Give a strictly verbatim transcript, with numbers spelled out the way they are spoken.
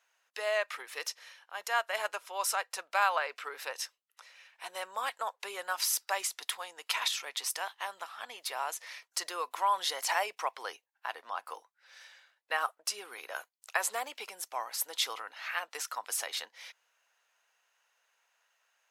bear-proof it, I doubt they had the foresight to ballet-proof it. And there might not be enough space between the cash register and the honey jars to do a grand jeté properly, added Michael. Now, dear reader, as Nanny Piggins, Boris and the children had this conversation,